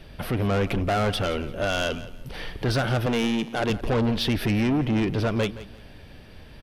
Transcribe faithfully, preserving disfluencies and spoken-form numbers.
African-American baritone. Uh, does that have any added poignancy for you? Do you, does that make